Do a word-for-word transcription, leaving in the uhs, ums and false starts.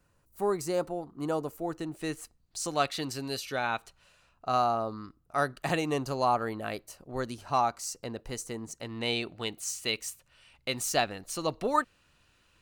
For example, you know, the fourth and fifth selections in this draft um, are heading into lottery night, were the Hawks and the Pistons, and they went sixth and seventh. So the board